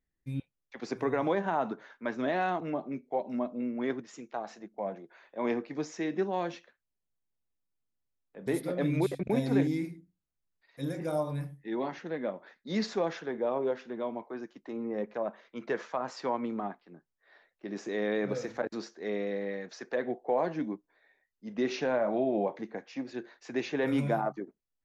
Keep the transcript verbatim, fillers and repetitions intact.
sim, Tipo, você sim. programou errado, mas não é uma- um, có- uma- um erro de sintaxe de código, é um erro que você de lógica. É bem, é, mu- é Justamente. muito legal. Aí é legal, né? Eu acho legal. Isso eu acho legal, eu acho legal uma coisa que tem é, aquela interface homem-máquina. Que eles, é, você Ah, faz os, é, você pega o código e deixa, ou o aplicativo, você, você deixa ele aham. amigável.